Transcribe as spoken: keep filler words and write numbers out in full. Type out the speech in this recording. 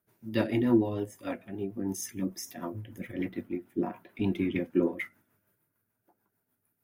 The inner walls are uneven slopes down to the relatively flat interior floor.